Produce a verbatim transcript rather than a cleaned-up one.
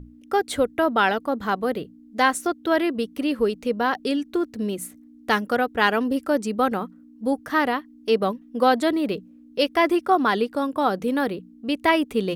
ଏକ ଛୋଟ ବାଳକ ଭାବରେ ଦାସତ୍ୱରେ ବିକ୍ରି ହୋଇଥିବା ଇଲତୁତ୍‌ମିଶ୍ ତାଙ୍କର ପ୍ରାରମ୍ଭିକ ଜୀବନ ବୁଖାରା ଏବଂ ଗଜନୀରେ ଏକାଧିକ ମାଲିକଙ୍କ ଅଧୀନରେ ବିତାଇଥିଲେ ।